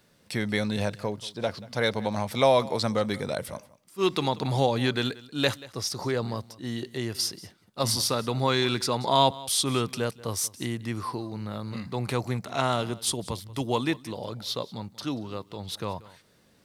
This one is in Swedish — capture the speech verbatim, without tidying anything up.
Q B och ny headcoach. Det är dags att ta reda på vad man har för lag och sen börja bygga därifrån. Förutom att de har ju det lättaste schemat i A F C. Alltså så här, de har ju liksom absolut lättast i divisionen. Mm. De kanske inte är ett så pass dåligt lag så att man tror att de ska